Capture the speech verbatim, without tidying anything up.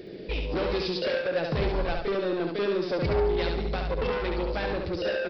No disrespect, but I say what I feel and I'm feeling so funky. I leave out the book and go find a perception.